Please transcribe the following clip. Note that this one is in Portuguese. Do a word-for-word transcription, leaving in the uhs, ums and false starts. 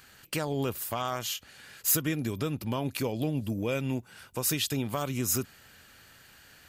que ela faz, sabendo eu de antemão que ao longo do ano vocês têm várias